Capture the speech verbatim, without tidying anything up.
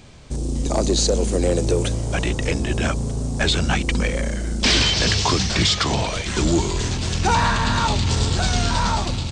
I'll just settle for an antidote. But it ended up as a nightmare that could destroy the world. Help!